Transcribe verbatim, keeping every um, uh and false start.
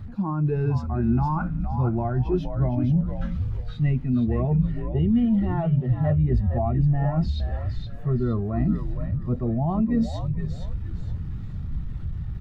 Anacondas are not the largest growing snake in the world. They may have the heaviest body mass for their length, but the longest